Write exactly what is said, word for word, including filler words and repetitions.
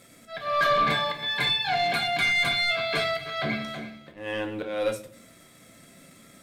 And uh, that's the